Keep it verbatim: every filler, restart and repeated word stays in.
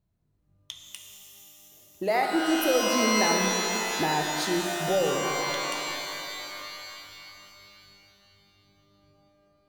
Lee nkịta ojii nna m na-achị bọọlụ.